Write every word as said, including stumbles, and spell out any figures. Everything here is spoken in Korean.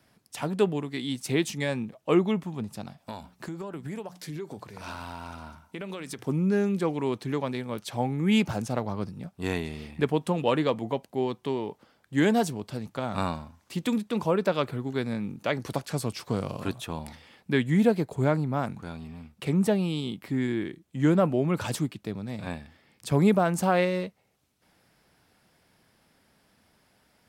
자기도 모르게 이 제일 중요한 얼굴 부분 있잖아요. 어. 그거를 위로 막 들려고 그래요. 아. 이런 걸 이제 본능적으로 들려고 하는데 이런 걸 정위 반사라고 하거든요. 예, 예, 예. 근데 보통 머리가 무겁고 또 유연하지 못하니까 어. 뒤뚱뒤뚱 거리다가 결국에는 땅에 부닥쳐서 죽어요. 그렇죠. 근데 유일하게 고양이만 고양이는 굉장히 그 유연한 몸을 가지고 있기 때문에 네. 정위 반사에